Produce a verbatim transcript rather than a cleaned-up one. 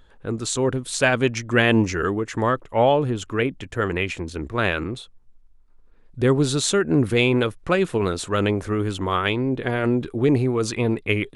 and the sort of savage grandeur which marked all his great determinations and plans, there was a certain vein of playfulness running through his mind, and when he was in a